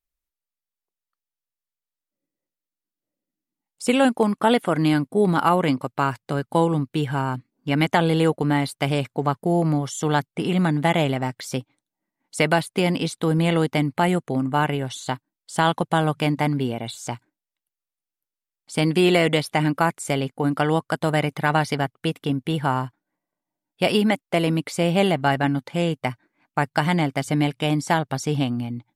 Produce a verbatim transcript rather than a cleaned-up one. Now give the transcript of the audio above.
Silloin kun Kalifornian kuuma aurinko paahtoi koulun pihaa ja metalliliukumäestä hehkuva kuumuus sulatti ilman väreileväksi, Sebastian istui mieluiten pajupuun varjossa salkopallokentän vieressä. Sen viileydestä hän katseli, kuinka luokkatoverit ravasivat pitkin pihaa, ja ihmetteli, miksei helle vaivannut heitä, vaikka häneltä se melkein salpasi hengen.